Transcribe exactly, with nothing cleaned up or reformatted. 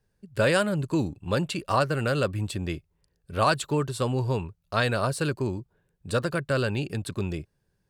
దయానంద్ కు మంచి ఆదరణ లభించింది, రాజ్ కోట్ సమూహం ఆయన ఆశలకు జతకట్టాలని ఎంచుకుంది.